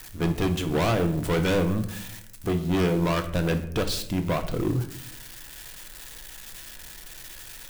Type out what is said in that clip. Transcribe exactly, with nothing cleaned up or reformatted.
Vintage wine for them, the year marked on a dusty bottle.